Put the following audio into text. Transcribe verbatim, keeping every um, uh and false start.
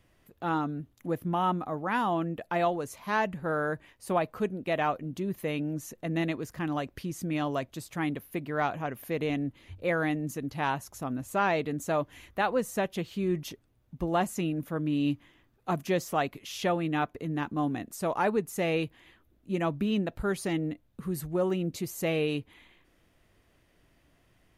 um, with mom around, I always had her, so I couldn't get out and do things. And then it was kind of like piecemeal, like just trying to figure out how to fit in errands and tasks on the side. And so that was such a huge blessing for me of just like showing up in that moment. So I would say, you know, being the person who's willing to say,